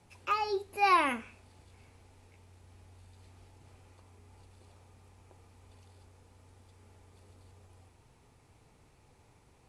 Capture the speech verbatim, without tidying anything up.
Eten.